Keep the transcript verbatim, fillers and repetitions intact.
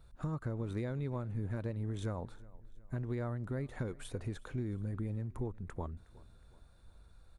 Harker was the only one who had any result, and we are in great hopes that his clue may be an important one.